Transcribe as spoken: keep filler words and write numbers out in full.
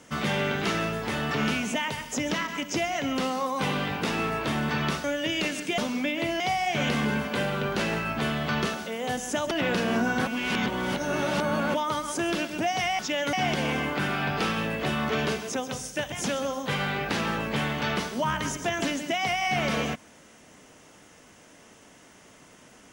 He's acting like a general. Please get me. It's so clear. We want to pay general. The toaster to what he spends his day.